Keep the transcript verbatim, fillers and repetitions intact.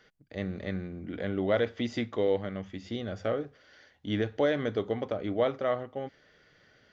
en, en, en lugares físicos, en oficinas, ¿sabes? Y después me tocó ta- igual trabajar como